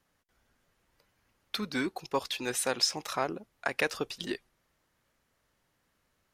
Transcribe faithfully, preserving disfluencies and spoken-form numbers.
Tous deux comportent une salle centrale à quatre piliers.